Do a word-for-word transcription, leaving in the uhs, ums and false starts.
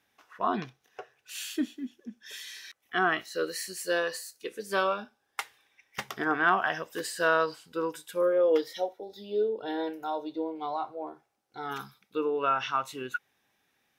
Fun. Alright, so this is uh, Skipazella, and I'm out. I hope this uh, little tutorial was helpful to you, and I'll be doing a lot more uh, little uh, how-tos.